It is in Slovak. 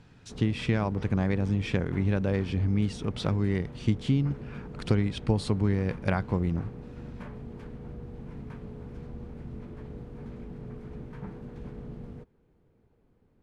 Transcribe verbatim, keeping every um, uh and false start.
Stejšia alebo taká najvýraznejšia výhrada je, že hmyz obsahuje chytín, ktorý spôsobuje rakovinu.